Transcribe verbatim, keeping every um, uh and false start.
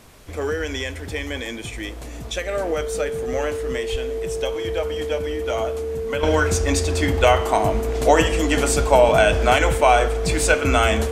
Career in the entertainment industry, check out our website for more information. It's w w w dot metalworks institute dot com, or you can give us a call at nine oh five, two seven nine